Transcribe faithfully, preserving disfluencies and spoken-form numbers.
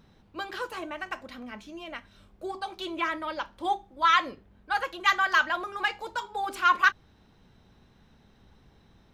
มึงเข้าใจไหมตั้งแต่กูทำงานที่เนี่ยนะกูต้องกินยานอนหลับทุกวันนอกจากกินยานอนหลับแล้วมึงรู้ไหมกูต้องบูชาพระ